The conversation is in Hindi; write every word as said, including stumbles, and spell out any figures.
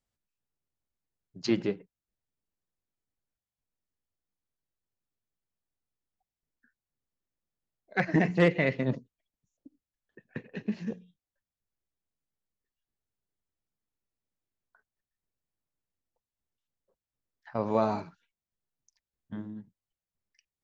जी जी। अरे, वाह। हम्म।